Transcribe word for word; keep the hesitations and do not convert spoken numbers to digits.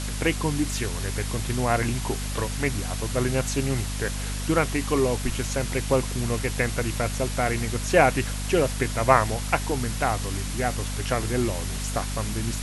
precondizione per continuare l'incontro mediato dalle Nazioni Unite. Durante i colloqui c'è sempre qualcuno che tenta di far saltare i negoziati, ce lo aspettavamo, ha commentato l'inviato speciale dell'ONU Staffan de Mistura.